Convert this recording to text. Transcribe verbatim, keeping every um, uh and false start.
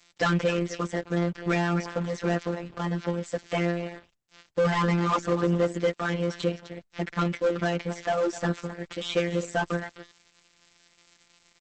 Dantes was at length roused from his reverie by the voice of Theria, who, having also been visited by his jailer, had come to invite his fellow sufferer to share his supper.